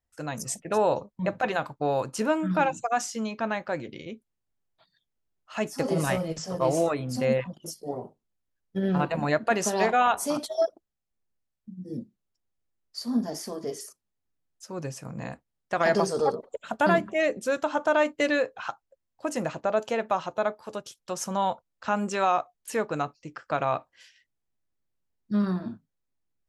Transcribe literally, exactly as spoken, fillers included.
少ないんですけど、やっぱりなんかこう自分から探しに行かない限り入ってこないことが多いんで、あ、でもやっぱりそれが成長、うん、そうだそうです。そうですよね。だからやっぱ働いて、うん、ずっと働いてる個人で働ければ働くほどきっとその感じは強くなっていくから、うん、